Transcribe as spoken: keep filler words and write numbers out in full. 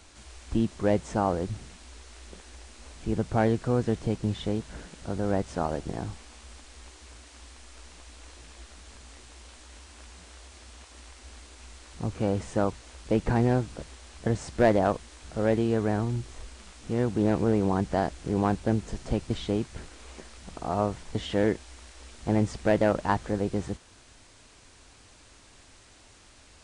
deep red solid. See, the particles are taking shape of the red solid now. Okay, so they kind of are spread out already around here. We don't really want that. We want them to take the shape of the shirt and then spread out after they disappear.